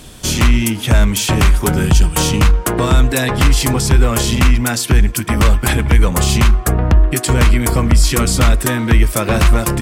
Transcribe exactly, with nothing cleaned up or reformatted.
چی کم میشه خدا جا باشیم، با هم درگیر شیم و صدا شیر مست بریم تو دیوار بره بگا ماشین. یه تو اگه میخوام بیست و چهار ساعته بگه فقط وقتی